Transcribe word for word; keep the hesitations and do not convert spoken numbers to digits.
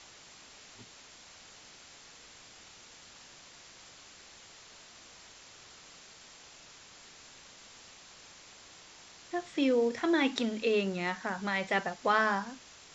ถ้าฟิลถ้ามายกินเองเงี้ยค่ะมายจะแบบว่า